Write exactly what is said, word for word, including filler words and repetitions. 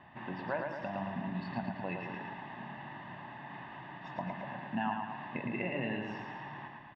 If it's redstone, you just kind of place it just like that. Now, it is